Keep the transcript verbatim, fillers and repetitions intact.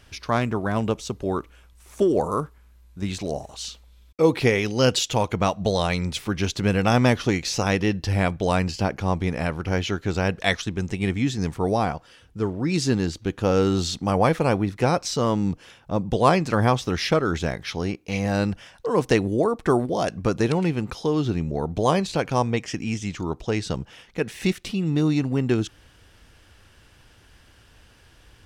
is trying to round up support for these laws. Okay, let's talk about Blinds for just a minute. I'm actually excited to have Blinds dot com be an advertiser because I had actually been thinking of using them for a while. The reason is because my wife and I, we've got some uh, blinds in our house that are shutters, actually, and I don't know if they warped or what, but they don't even close anymore. Blinds dot com makes it easy to replace them. Got fifteen million windows